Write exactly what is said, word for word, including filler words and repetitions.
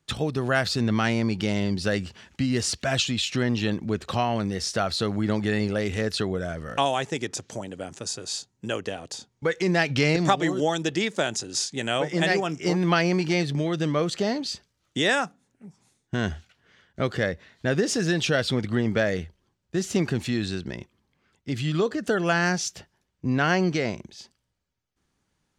told the refs in the Miami games, like, be especially stringent with calling this stuff so we don't get any late hits or whatever. Oh, I think it's a point of emphasis, no doubt. But in that game, they probably more, warned the defenses, you know. In, Anyone, that, in Miami games more than most games? Yeah. Huh. Okay. Now, this is interesting with Green Bay. This team confuses me. If you look at their last nine games,